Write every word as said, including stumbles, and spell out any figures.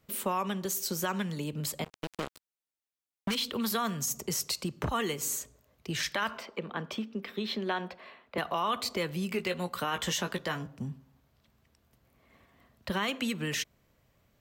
Formen des Zusammenlebens entwickelt. Nicht umsonst ist die Polis, die Stadt im antiken Griechenland, der Ort der Wiege demokratischer Gedanken. Drei Bibelstellen